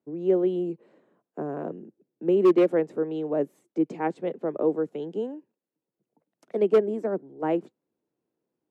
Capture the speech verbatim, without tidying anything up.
really um, made a difference for me was detachment from overthinking. And again, these are life